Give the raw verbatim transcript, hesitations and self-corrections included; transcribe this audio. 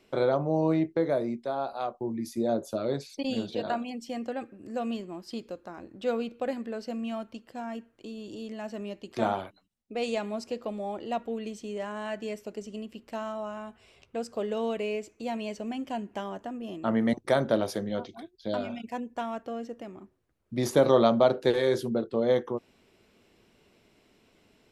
carrera muy pegadita a publicidad, ¿sabes? O Sí, yo sea, también siento lo, lo mismo, sí, total. Yo vi, por ejemplo, semiótica y, y, y la semiótica claro, veíamos que como la publicidad y esto qué significaba, los colores, y a mí eso me encantaba a también. mí me encanta la Ajá. semiótica. O A mí me sea, encantaba todo ese tema. viste Roland Barthes, Humberto Eco,